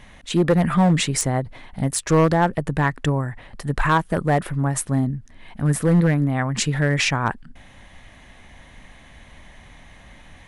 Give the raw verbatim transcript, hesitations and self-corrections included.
She had been at home, she said, and had strolled out at the back door to the path that led from West Lynne, and was lingering there when she heard a shot.